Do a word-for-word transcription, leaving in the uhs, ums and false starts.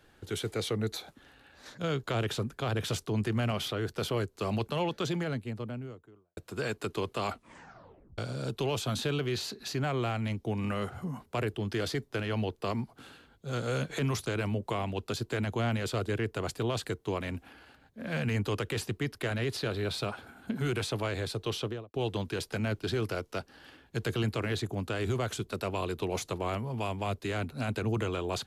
Tietysti tässä on nyt kahdeksan, kahdeksas tunti menossa yhtä soittoa, mutta on ollut tosi mielenkiintoinen yö kyllä. Että, että tuota, tuloshan selvisi sinällään niin kuin pari tuntia sitten jo, mutta ennusteiden mukaan, mutta sitten ennen kuin ääniä saatiin riittävästi laskettua, niin, niin tuota kesti pitkään ja itse asiassa yhdessä vaiheessa tuossa vielä puoli tuntia sitten näytti siltä, että, että Clintonin esikunta ei hyväksy tätä vaalitulosta, vaan, vaan vaatii äänten uudelleen